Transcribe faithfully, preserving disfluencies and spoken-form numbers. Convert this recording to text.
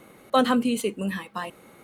ตอนทำทีสิทธ์มึงหายไป